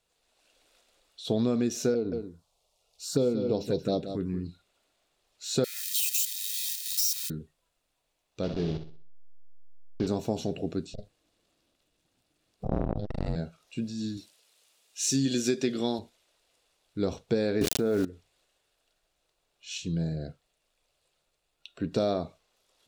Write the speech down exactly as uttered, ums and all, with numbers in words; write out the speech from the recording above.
Son homme est seul, seul, seul dans cette âpre nuit, seul, pas d'aide. Les enfants sont trop petits. Tu dis, s'ils étaient grands, leur père est seul. Chimère. Plus tard,